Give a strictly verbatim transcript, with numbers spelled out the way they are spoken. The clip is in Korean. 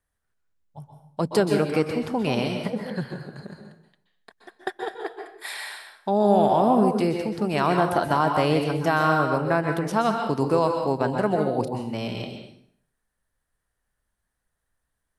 어쩜 이렇게 통통해? 어, 어, 이제 통통해. 아, 나, 다- 나 내일 당장 명란을 좀 사갖고 녹여갖고 만들어 먹어보고 싶네.